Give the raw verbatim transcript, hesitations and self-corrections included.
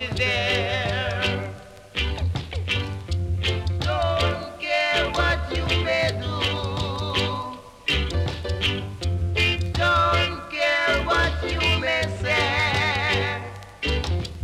there. Don't care what you may do. Don't care what you may say.